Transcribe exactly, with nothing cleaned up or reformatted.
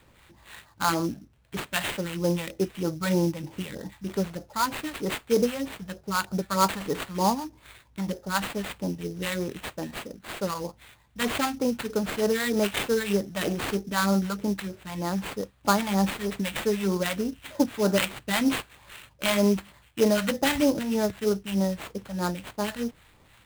um, especially when you're, if you're bringing them here, because the process is tedious, the, the process is long, and the process can be very expensive. So that's something to consider. Make sure you, that you sit down, look into finances, finances, make sure you're ready for the expense. And, you know, depending on your Filipino's economic status,